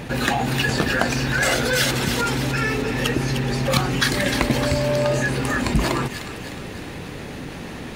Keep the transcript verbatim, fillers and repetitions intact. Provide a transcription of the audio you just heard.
Call this address. Respond. This is the perfect one.